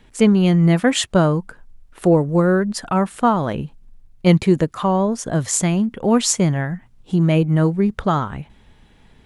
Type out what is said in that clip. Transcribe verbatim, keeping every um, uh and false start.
Simeon never spoke, for words are folly, and to the calls of saint or sinner he made no reply.